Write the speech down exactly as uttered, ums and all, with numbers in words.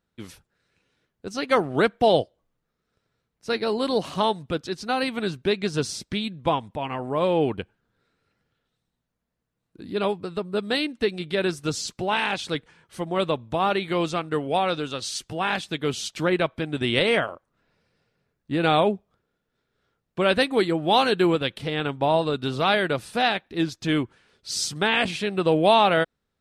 It's like a ripple. It's like a little hump. It's, it's not even as big as a speed bump on a road. You know, the, the main thing you get is the splash. Like from where the body goes underwater, there's a splash that goes straight up into the air. You know? But I think what you want to do with a cannonball, the desired effect, is to smash into the water